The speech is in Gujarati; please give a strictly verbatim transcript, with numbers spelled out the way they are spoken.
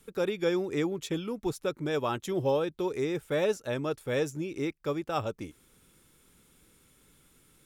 કરી ગયું એવું છેલ્લું પુસ્તક મેં વાંચ્યું હોય તો એ ફૈઝ એહમદ ફૈઝની એક કવિતા હતી.